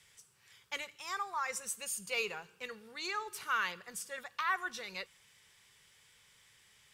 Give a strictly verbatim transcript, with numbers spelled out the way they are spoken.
And it analyzes this data in real time instead of averaging it.